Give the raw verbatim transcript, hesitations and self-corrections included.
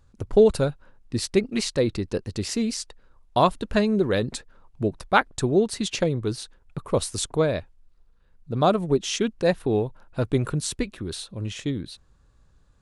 The porter distinctly stated that the deceased, after paying the rent, walked back towards his chambers across the square, the mud of which should therefore have been conspicuous on his shoes.